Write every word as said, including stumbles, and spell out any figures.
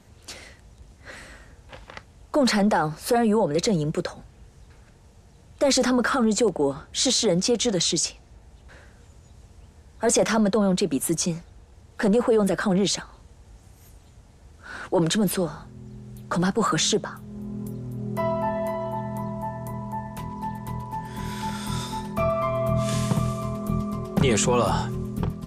共产党虽然与我们的阵营不同，但是他们抗日救国是世人皆知的事情，而且他们动用这笔资金，肯定会用在抗日上。我们这么做，恐怕不合适吧？ 你也说了，